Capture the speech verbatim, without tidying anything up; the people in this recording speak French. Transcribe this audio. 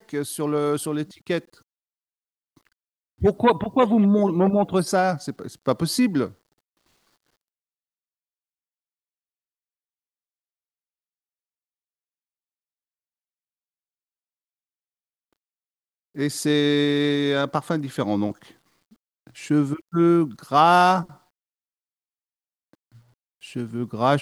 sur le sur l'étiquette. Pourquoi, pourquoi vous me montrez ça? C'est pas, c'est pas possible. Et c'est un parfum différent, donc. Cheveux gras. Cheveux gras.